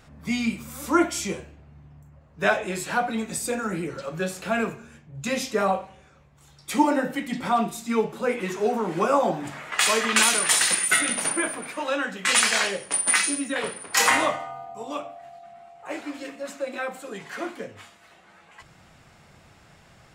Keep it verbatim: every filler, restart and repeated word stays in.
The friction that is happening at the center here of this kind of dished out two hundred fifty pound steel plate is overwhelmed by the amount of centrifugal energy. Get these out of here. Get these out of here. But look, but look, I can get this thing absolutely cooking.